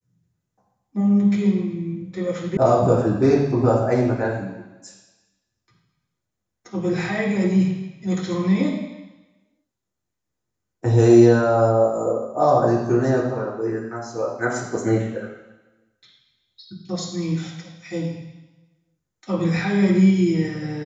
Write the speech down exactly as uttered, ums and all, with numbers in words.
ممكن تبقى في البيت. اه بتبقى في البيت وبتبقى في اي مكان في البيت. طب الحاجة دي إلكترونية؟ هي اه الكترونيه وكهربائيه في نفس الوقت، نفس التصنيف تقريبا. التصنيف، طب حلو. طب الحاجة دي